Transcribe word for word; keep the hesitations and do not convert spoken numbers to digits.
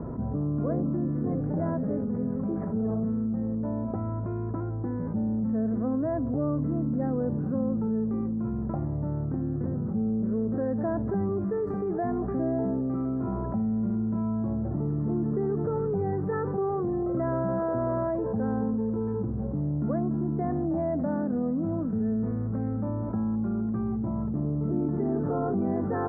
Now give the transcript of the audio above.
Błękitny kwiatek bliskich snów, czerwone błogi, białe brzozy, żółte kaczyńce, siwe mchy. I tylko nie zapominaj, jak błękitem nieba roni łzy. I tylko nie zapominaj.